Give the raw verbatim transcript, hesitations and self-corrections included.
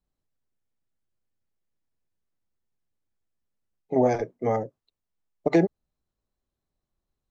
Ouais, ouais. Ok,